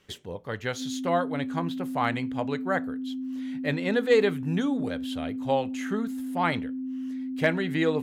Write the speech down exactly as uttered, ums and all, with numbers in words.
Facebook are just a start when it comes to finding public records. An innovative new website called Truth Finder can reveal